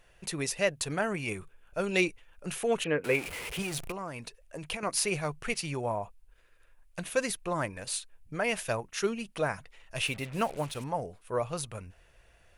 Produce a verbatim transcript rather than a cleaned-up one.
into his head to marry you, only, unfortunately, he is blind and cannot see how pretty you are. And for this blindness, Maya felt truly glad, as she did not want a mole for a husband.